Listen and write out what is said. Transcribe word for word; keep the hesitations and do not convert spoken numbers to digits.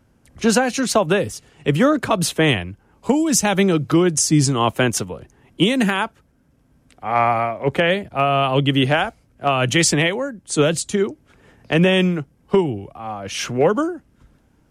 Just ask yourself this. If you're a Cubs fan, who is having a good season offensively? Ian Happ. Uh, okay, uh, I'll give you Happ. Uh, Jason Hayward, so that's two. And then who? Uh, Schwarber?